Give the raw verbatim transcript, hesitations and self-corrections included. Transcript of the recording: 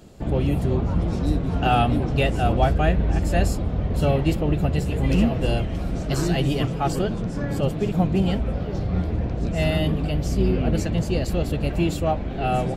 for you to um, get uh, Wi-Fi access. So this probably contains information of the S S I D and password. So it's pretty convenient. And you can see other settings here as well. So you can actually swap uh,